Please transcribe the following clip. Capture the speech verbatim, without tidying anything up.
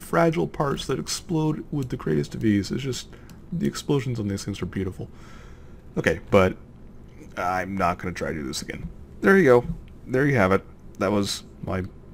fragile parts that explode with the greatest of ease. It's just, the explosions on these things are beautiful. Okay, but I'm not going to try to do this again. There you go. There you have it. That was my